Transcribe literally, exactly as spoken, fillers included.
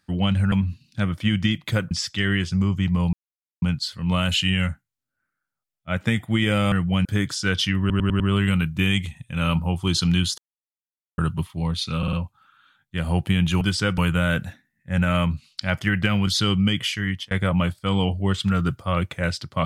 one hundred have a few deep cut and scariest movie moments from last year. I think we uh one picks that you really really, really going to dig, and um hopefully some new stuff heard it before. So yeah, hope you enjoyed this episode that. And um after you're done with so, make sure you check out my fellow horsemen of the podcast,